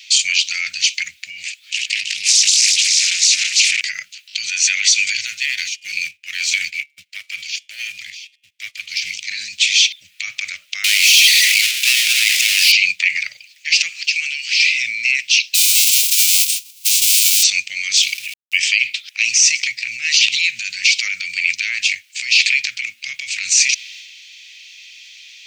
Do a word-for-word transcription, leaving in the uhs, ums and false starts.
informações dadas pelo povo que tentam sintetizar as áreas do pecado. Todas elas são verdadeiras, como, por exemplo, o Papa dos pobres, o Papa dos migrantes, o Papa da paz e o Papa da ecologia integral. Esta última nos remete para a Amazônia. Com efeito, a encíclica mais lida da história da humanidade foi escrita pelo Papa Francisco